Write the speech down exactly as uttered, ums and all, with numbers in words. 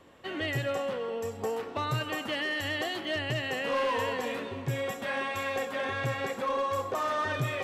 मेरो गोपाल जय जय गोविंद जय जय गोपाल